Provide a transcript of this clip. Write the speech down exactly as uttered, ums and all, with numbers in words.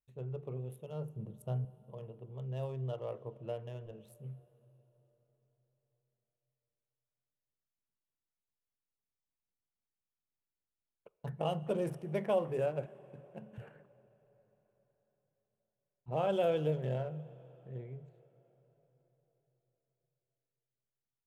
Sen de profesyonelsindir. Sen oynadın mı? Ne oyunlar var popüler? Ne önerirsin? Counter eskide kaldı ya. Hala öyle mi ya? İlginç.